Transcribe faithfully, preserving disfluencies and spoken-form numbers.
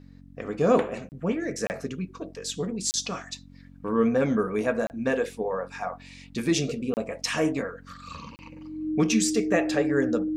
There we go. And where exactly do we put this? Where do we start? Remember, we have that metaphor of how division can be like a tiger. Would you stick that tiger in the